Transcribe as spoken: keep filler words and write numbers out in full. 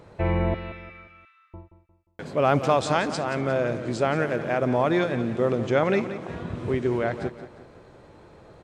Well, I'm Klaus Heinz. I'm a designer at Adam Audio in Berlin, Germany. We do active